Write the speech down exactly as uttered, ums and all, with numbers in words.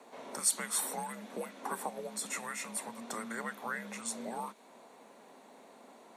This makes floating point preferable in situations where the dynamic range is lower.